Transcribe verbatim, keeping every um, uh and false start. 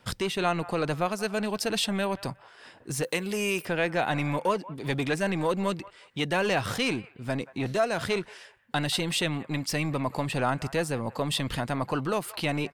המשפחתי שלנו, כל הדבר הזה, ואני רוצה לשמר אותו. זה אין לי כרגע, אני מאוד, ובגלל זה אני מאוד מאוד ידע להכיל, ואני יודע להכיל אנשים שהם נמצאים במקום של האנטיתזה, במקום שמבחינתם הכל בלוף, כי אני